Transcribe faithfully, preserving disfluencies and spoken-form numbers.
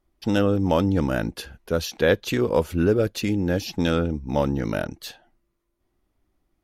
National Monument, das Statue of Liberty National Monument.